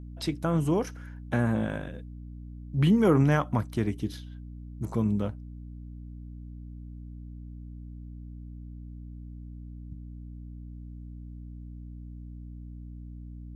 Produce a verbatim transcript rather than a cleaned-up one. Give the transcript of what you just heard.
gerçekten zor. Ee, bilmiyorum ne yapmak gerekir bu konuda.